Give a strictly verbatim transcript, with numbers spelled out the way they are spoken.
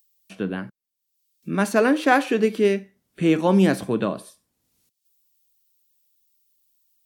دادن. مثلا شرح شده که پیغامی از خداست.